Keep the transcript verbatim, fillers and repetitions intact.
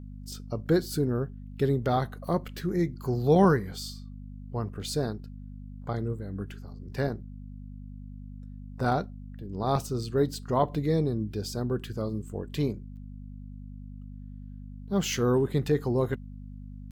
a bit sooner, getting back up to a glorious one percent by November two thousand ten. That didn't last as rates dropped again in December two thousand fourteen. Now sure, we can take a look at